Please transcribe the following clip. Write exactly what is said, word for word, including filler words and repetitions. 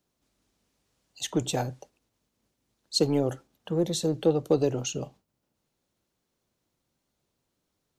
Escuchad. Señor, tú eres el Todopoderoso.